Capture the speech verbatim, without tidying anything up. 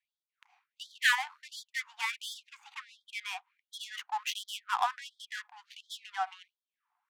دیگران خودید و دیگری به کسی که ممکنه چیزش گمشگی و آن را اینا گمشگی می‌نامیم.